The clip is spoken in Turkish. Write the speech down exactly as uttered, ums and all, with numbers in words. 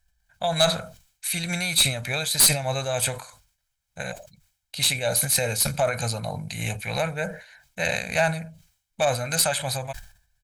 Onlar filmini için yapıyorlar. İşte sinemada daha çok e, kişi gelsin seyretsin para kazanalım diye yapıyorlar ve e, yani bazen de saçma sapan